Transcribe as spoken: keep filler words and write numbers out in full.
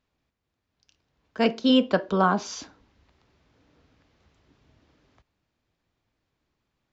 какие то plus